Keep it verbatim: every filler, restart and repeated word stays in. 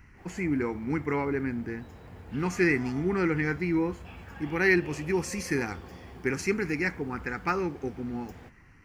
posible o muy probablemente no se dé ninguno de los negativos y por ahí el positivo sí se da, pero siempre te quedas como atrapado o como